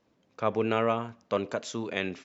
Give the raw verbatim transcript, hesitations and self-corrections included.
Carbonara Tonkatsu and